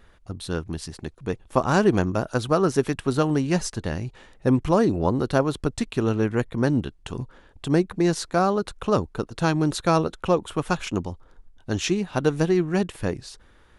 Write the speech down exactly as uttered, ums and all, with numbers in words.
observed Missus Nickleby, for I remember, as well as if it was only yesterday, employing one that I was particularly recommended to, to make me a scarlet cloak at the time when scarlet cloaks were fashionable, and she had a very red face.